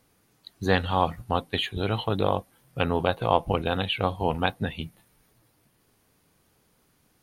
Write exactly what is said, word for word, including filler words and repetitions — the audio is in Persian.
زنهار ماده شتر خدا و نوبت آب خوردنش را حرمت نهید.